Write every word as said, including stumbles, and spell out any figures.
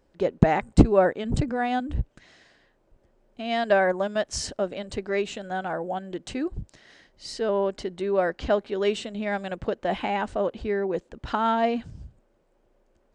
get back to our integrand. And our limits of integration then are one to two. So to do our calculation here, I'm going to put the half out here with the pi.